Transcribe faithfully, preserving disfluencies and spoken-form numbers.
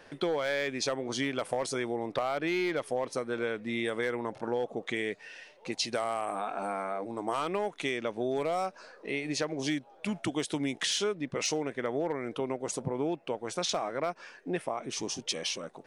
È, diciamo così, la forza dei volontari, la forza del, di avere una Proloco che, che ci dà uh, una mano, che lavora, e diciamo così tutto questo mix di persone che lavorano intorno a questo prodotto, a questa sagra, ne fa il suo successo, ecco.